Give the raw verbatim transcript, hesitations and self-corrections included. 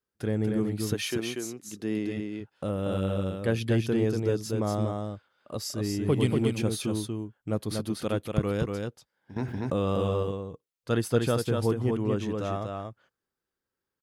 tréninkových sessions, kdy uh, každý ten jezdec má asi, asi hodinu, hodinu času, času na to si tu trať projet. projet. Uh, tady ta část je hodně důležitá. důležitá.